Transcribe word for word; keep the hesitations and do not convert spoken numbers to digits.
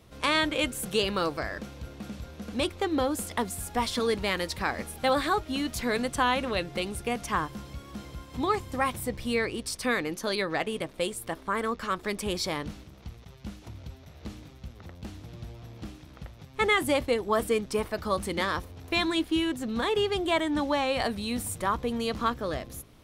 and it's game over. Make the most of Special Advantage cards that will help you turn the tide when things get tough. More threats appear each turn until you're ready to face the final confrontation. And as if it wasn't difficult enough, family feuds might even get in the way of you stopping the apocalypse.